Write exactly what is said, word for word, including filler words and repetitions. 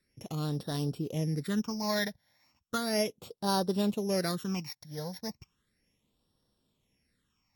on trying to end the Gentle Lord, but uh, the Gentle Lord also makes deals with